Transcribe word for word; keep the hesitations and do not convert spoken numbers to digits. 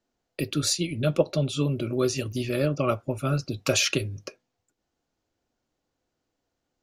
est aussi une importante zone de loisirs d'hiver dans la province de Tachkent.